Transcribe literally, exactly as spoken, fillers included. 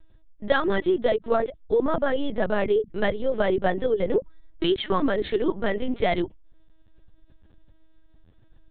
దామాజీ గైక్వాడ్, ఉమాబాయి దబాడే మరియు వారి బంధువులను పీష్వా మనుషులు బంధించారు.